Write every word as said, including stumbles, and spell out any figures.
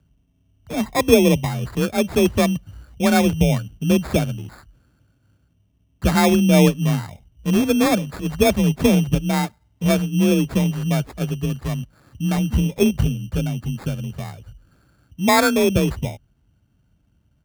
Yeah, I'll be a little biased here. I'd say from when I was born, the mid seventies, to how we know it now. And even then, it's, it's definitely changed, but not, it hasn't nearly changed as much as it did from nineteen eighteen to nineteen seventy-five. Modern day baseball.